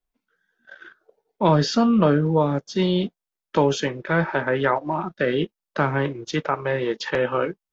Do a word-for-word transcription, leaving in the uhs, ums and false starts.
外甥女話知渡船街係喺油麻地，但係唔知搭咩嘢車去